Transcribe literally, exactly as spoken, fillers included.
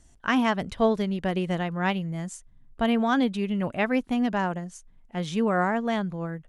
I haven't told anybody that I'm writing this, but I wanted you to know everything about us, as you are our landlord.